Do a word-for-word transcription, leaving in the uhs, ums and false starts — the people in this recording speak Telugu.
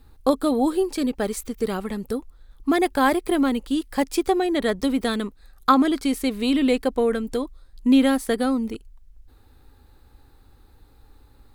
ఒక ఊహించని పరిస్థితి రావడంతో మన కార్యక్రమానికి ఖచ్చితమైన రద్దు విధానం అమలు చేసే వీలు లేకపోవడంతో నిరాశగా ఉంది.